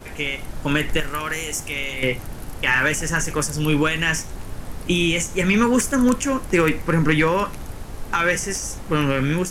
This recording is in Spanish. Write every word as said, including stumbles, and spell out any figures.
que comete errores, que, que a veces hace cosas muy buenas. Y, es, y a mí me gusta mucho, digo, por ejemplo, yo a veces, bueno, a mí me gusta